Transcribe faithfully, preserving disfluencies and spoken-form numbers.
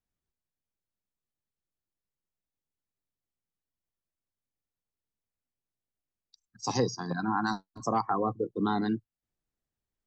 صحيح صحيح، انا انا صراحه اوافق تماما.